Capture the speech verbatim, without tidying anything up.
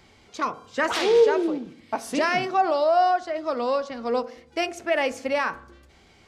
Tchau, já saiu, uh, já foi. Assim? Já enrolou, já enrolou, já enrolou. Tem que esperar esfriar?